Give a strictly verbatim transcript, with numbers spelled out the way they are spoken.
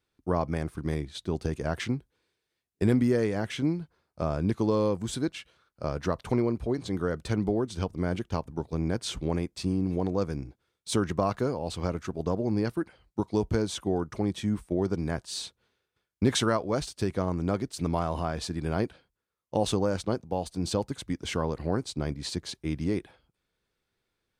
Rob Manfred may still take action. In N B A action, uh, Nikola Vucevic uh, dropped twenty-one points and grabbed ten boards to help the Magic top the Brooklyn Nets one eighteen one eleven. Serge Ibaka also had a triple-double in the effort. Brook Lopez scored twenty-two for the Nets. Knicks are out west to take on the Nuggets in the Mile High City tonight. Also last night, the Boston Celtics beat the Charlotte Hornets ninety-six eighty-eight.